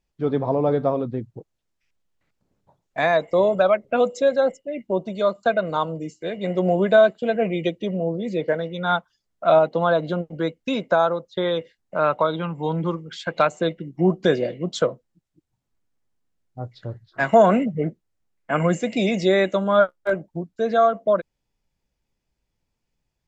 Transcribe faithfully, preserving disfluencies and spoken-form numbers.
যদি ভালো লাগে তাহলে দেখবো। হ্যাঁ, তো ব্যাপারটা হচ্ছে জাস্ট এই প্রতীকী অর্থে একটা নাম দিছে, কিন্তু মুভিটা অ্যাকচুয়ালি একটা ডিটেকটিভ মুভি, যেখানে কিনা আহ, তোমার একজন ব্যক্তি তার হচ্ছে আহ, কয়েকজন বন্ধুর সা- কাছে একটু ঘুরতে যায়, বুঝছো। আচ্ছা আচ্ছা। এখন হই- এখন হয়েছে কি যে তোমার ঘুরতে যাওয়ার পরে